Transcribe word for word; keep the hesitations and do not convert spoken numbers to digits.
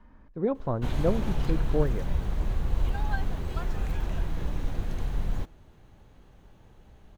The real plunge, no one can take for you.